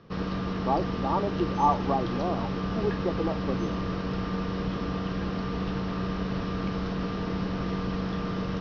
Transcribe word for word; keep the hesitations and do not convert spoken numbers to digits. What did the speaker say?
Right? Donald is out right now. Who is stepping up for him?